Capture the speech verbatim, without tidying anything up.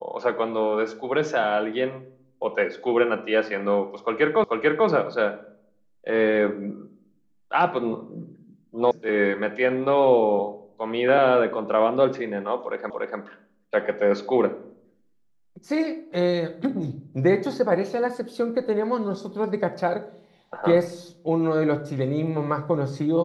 O sea, cuando descubres a alguien o te descubren a ti haciendo pues cualquier cosa, cualquier cosa, o sea, eh, ah, pues no, no eh, metiendo comida de contrabando al cine, ¿no? Por ejemplo, por ejemplo, o sea, que te descubran. Sí, eh, de hecho se parece a la acepción que tenemos nosotros de cachar, que Ajá, es uno de los chilenismos más conocidos